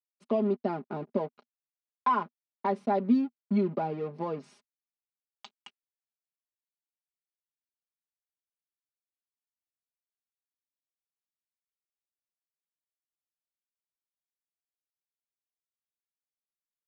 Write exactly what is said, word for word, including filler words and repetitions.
come meet am and talk, ah, I sabi you by your voice.